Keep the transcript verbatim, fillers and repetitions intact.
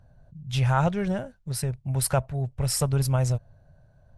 de hardware, né? Você buscar por processadores mais